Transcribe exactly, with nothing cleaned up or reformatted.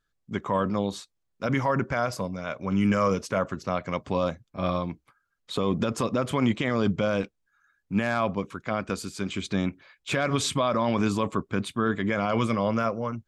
the Cardinals, that'd be hard to pass on that when you know that Stafford's not going to play. Um, so that's that's one you can't really bet now, but for contests, it's interesting. Chad was spot on with his love for Pittsburgh. Again, I wasn't on that one.